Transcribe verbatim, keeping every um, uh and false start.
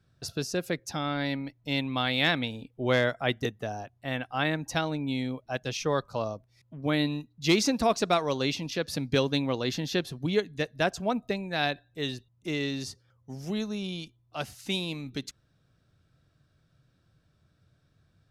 a specific time in Miami where I did that. And I am telling you, at the Shore Club, when Jason talks about relationships and building relationships, we are, that, that's one thing that is is really a theme between